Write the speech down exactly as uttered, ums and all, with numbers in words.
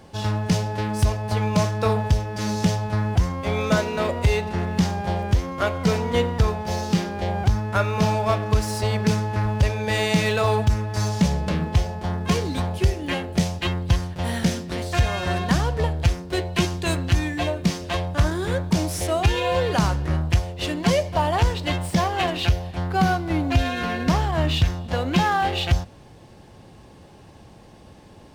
Sentimentaux, humanoïdes, incognito, amour impossible et mélo. Pellicule, impressionnable, petite bulle, inconsolable. Je n'ai pas l'âge d'être sage, comme une image, dommage.